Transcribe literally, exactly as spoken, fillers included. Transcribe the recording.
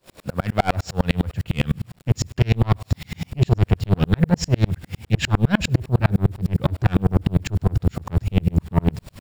de megválaszolni, vagy csak ilyen pici téma, és ezeket jól megbeszéljük, és a második órában pedig a támogatói csoportosokat hívjuk majd